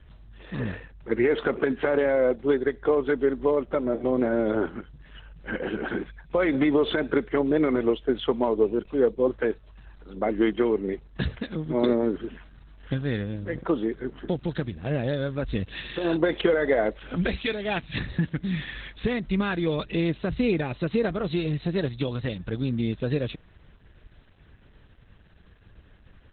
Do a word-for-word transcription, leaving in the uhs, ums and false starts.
riesco a pensare a due o tre cose per volta, ma non a... poi vivo sempre più o meno nello stesso modo, per cui a volte sbaglio i giorni. No, è vero, è, è così. Può, può capitare, eh, sono un vecchio ragazzo. Un vecchio ragazzo. Senti Mario, eh, stasera, stasera però si, stasera si gioca sempre, quindi stasera c'è...